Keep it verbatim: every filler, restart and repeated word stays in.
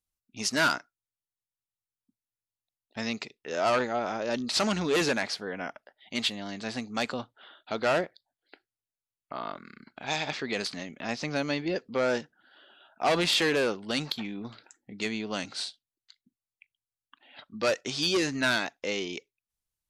He's not. I think uh, uh, someone who is an expert in uh, ancient aliens. I think Michael Haggart. Um, I, I forget his name. I think that might be it, but I'll be sure to link you or give you links. But he is not a